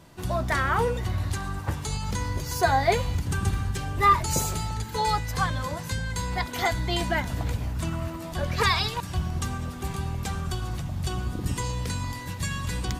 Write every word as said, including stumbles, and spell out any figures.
or down. So that's four tunnels that can be made. Okay?